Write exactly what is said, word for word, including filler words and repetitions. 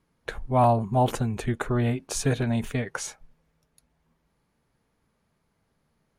while molten to create certain effects.